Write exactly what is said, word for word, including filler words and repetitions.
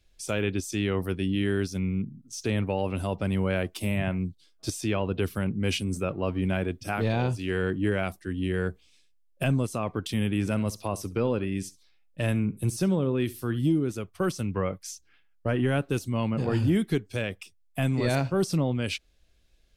excited to see over the years and stay involved and help any way I can to see all the different missions that Love United tackles yeah. year, year after year. Endless opportunities, endless possibilities. And, and similarly for you as a person, Brooks, right? You're at this moment yeah. where you could pick endless yeah. personal mission.